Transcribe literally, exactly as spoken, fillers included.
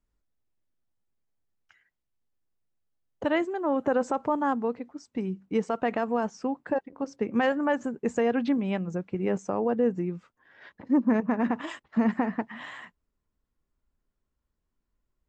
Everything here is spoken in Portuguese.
Três minutos, era só pôr na boca e cuspir. E só pegava o açúcar e cuspir. Mas, mas isso aí era o de menos, eu queria só o adesivo.